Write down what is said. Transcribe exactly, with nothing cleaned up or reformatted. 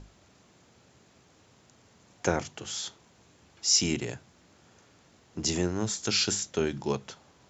тартус сирия девяносто шестой год